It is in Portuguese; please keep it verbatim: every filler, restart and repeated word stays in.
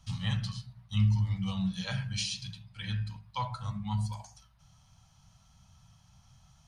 momentos, incluindo a mulher vestida de preto tocando uma flauta.